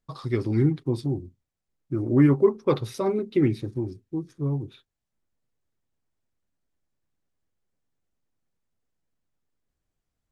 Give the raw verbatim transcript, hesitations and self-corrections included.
가기가 너무 힘들어서 그냥 오히려 골프가 더 싼 느낌이 있어서 골프를 하고 있어.